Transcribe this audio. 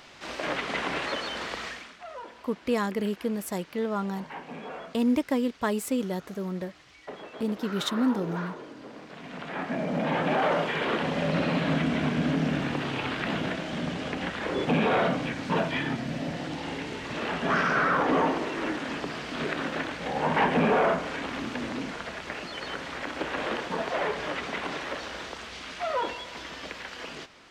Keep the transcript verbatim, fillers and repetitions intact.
കുട്ടി ആഗ്രഹിക്കുന്ന സൈക്കിൾ വാങ്ങാൻ എൻ്റെ കയ്യിൽ പൈസ ഇല്ലാത്തതുകൊണ്ട് എനിക്ക് വിഷമം തോന്നുന്നു.